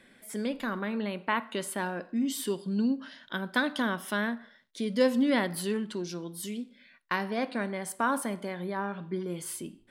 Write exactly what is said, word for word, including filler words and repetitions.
Estimer quand même l'impact que ça a eu sur nous en tant qu'enfant qui est devenu adulte aujourd'hui avec un espace intérieur blessé.